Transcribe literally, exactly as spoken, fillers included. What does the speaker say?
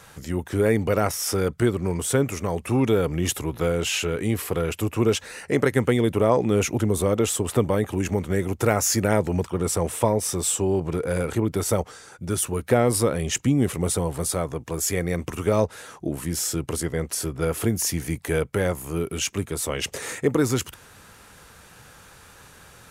E o que embaraça Pedro Nuno Santos, na altura, Ministro das Infraestruturas, em pré-campanha eleitoral, nas últimas horas, soube-se também que Luís Montenegro terá assinado uma declaração falsa sobre a reabilitação da sua casa em Espinho, informação avançada pela C N N Portugal. O vice-presidente da Frente Cívica pede explicações. Empresas